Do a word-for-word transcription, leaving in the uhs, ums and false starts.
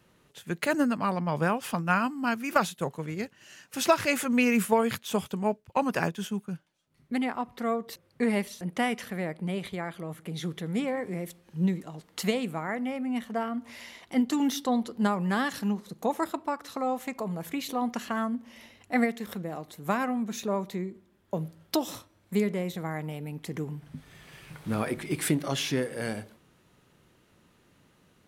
We kennen hem allemaal wel van naam, maar wie was het ook alweer? Verslaggever Mary Voigt zocht hem op om het uit te zoeken. Meneer Abtroot, u heeft een tijd gewerkt, negen jaar geloof ik in Zoetermeer. U heeft nu al twee waarnemingen gedaan. En toen stond nou nagenoeg de koffer gepakt, geloof ik, om naar Friesland te gaan. En werd u gebeld. Waarom besloot u om toch weer deze waarneming te doen? Nou, ik, ik vind als je... Uh...